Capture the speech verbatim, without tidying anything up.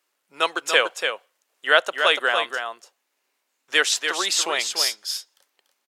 Number two. Number two. You're at the, You're playground. At the playground. There's, There's three, three swings. swings.